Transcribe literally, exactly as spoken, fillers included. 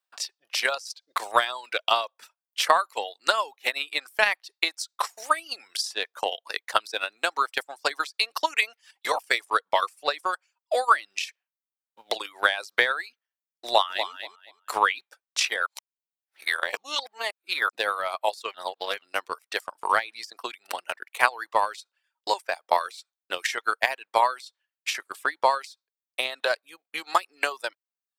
just ground up charcoal. No, Kenny, in fact, it's creamsicle. It comes in a number of different flavors, including your favorite barf flavor, orange, blue raspberry, lime, lime grape, cherry. Here, here. There are uh, also available in a number of different varieties, including one hundred calorie bars, low-fat bars, no sugar added bars, sugar-free bars, and uh, you, you might know them